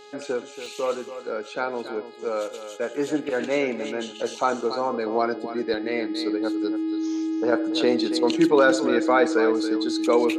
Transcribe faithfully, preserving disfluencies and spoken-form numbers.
have started uh, channels with uh, that isn't their name, and then as time goes on, they want it to be their name, so they have to they have to change it. So when people ask me advice, I always say just go with